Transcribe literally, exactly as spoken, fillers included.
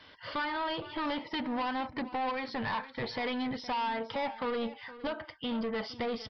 Finally he lifted one of the boards and after setting it aside carefully looked into the space